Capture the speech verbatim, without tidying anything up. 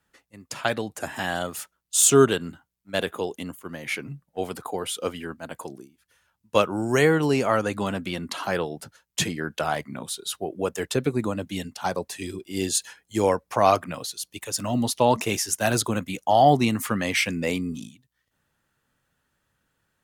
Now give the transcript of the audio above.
entitled to have certain medical information over the course of your medical leave, but rarely are they going to be entitled to your diagnosis. What, what they're typically going to be entitled to is your prognosis, because in almost all cases, that is going to be all the information they need